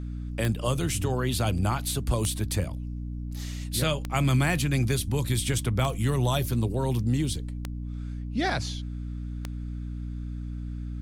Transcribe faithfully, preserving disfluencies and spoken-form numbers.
and other stories I'm not supposed to tell. So yep. I'm imagining this book is just about your life in the world of music. Yes.